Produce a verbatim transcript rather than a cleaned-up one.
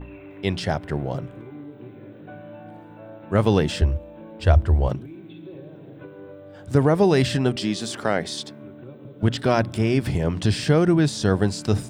in chapter one. Revelation chapter one. The revelation of Jesus Christ, which God gave him to show to his servants the